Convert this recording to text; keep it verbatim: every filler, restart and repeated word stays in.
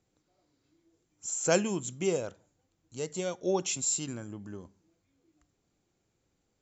салют сбер я тебя очень сильно люблю